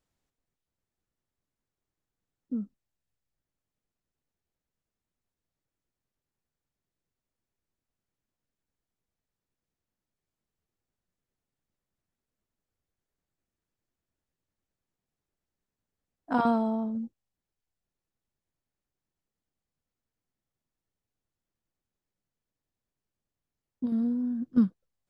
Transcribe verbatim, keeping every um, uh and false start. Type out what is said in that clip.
음. 아, 음, 음.